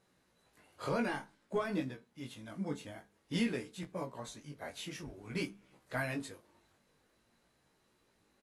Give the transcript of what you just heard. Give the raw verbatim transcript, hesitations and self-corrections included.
河南关联的疫情呢，目前已累计报告是一百七十五例感染者。